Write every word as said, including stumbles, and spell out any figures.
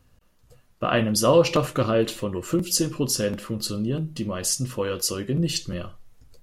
Bei einem Sauerstoffgehalt von nur fünfzehn Prozent funktionieren die meisten Feuerzeuge nicht mehr.